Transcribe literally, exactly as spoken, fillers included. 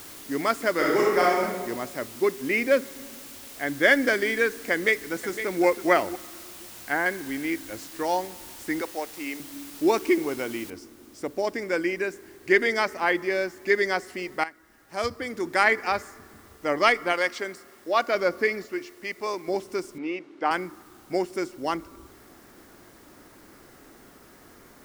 You must have a good government, you must have good leaders, and then the leaders can make the system work well. And we need a strong Singapore team working with the leaders, supporting the leaders, giving us ideas, giving us feedback, helping to guide us the right directions. What are the things which people mostest need done, mostest want